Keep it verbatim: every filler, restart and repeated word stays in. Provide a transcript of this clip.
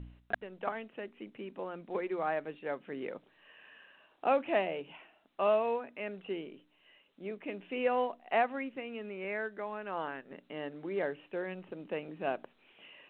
and darn sexy people, and boy, do I have a show for you. Okay, O M G. You can feel everything in the air going on, and we are stirring some things up.